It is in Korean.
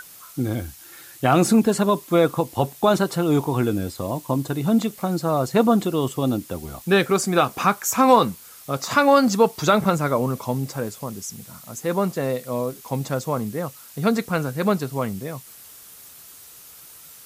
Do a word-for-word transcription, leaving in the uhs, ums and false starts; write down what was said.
네. 양승태 사법부의 법관 사찰 의혹과 관련해서 검찰이 현직 판사 세 번째로 소환했다고요? 네, 그렇습니다. 박상원 창원지법 부장판사가 오늘 검찰에 소환됐습니다. 세 번째 어, 검찰 소환인데요. 현직 판사 세 번째 소환인데요.